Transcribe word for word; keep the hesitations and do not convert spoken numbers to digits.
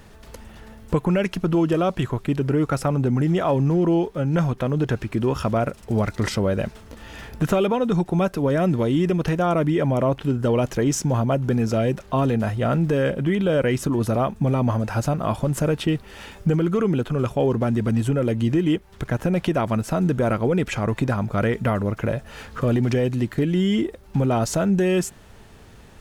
په کونړ کې په دوه جلا پیښو کې د دریو کسانو د مړینې او نورو نه تنو د ټپي کېدو خبر ورکړل شوی دی. د طالبانو د حکومت ویاند وایي د متحده عربي اماراتو د دولت رئیس محمد بن زاید آل نهیان د دوی له رئیس الوزراء مولا محمد حسن اخوند سره چې د ملګرو ملتونو لخوا ور باندې بندیزونه لګیدلي په کتنه کې د افغانستان د بیا رغونې په چارو کې د همکارۍ ډاډ ورکړي. ښاغلي مجاهد لیکلي مولا حسن د